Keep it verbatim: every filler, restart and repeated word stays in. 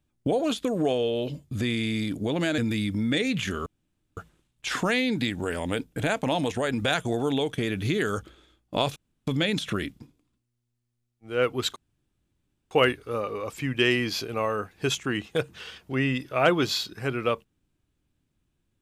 What was the role the Willimantic in the major train derailment? It happened almost right in back of where we're located here off of Main Street. That was quite uh, a few days in our history. we I was headed up